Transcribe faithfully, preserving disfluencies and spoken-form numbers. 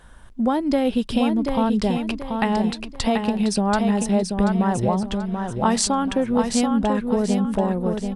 One day he came One day upon he deck, came upon and, deck, taking and his arm as had been my wont, I sauntered with him backward and forward.